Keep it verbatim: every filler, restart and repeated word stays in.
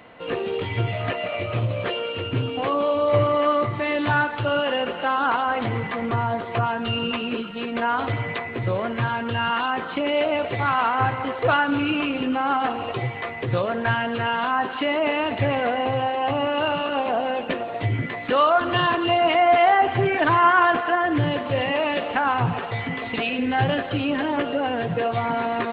પેલા કરતા યુગમાં સ્વામીજીના સોનાના છે પાઠ, સ્વામીના સોનાના છે ઘર, સોનાને સિંહાસન બેઠા શ્રી નરસિંહ ભગવાન.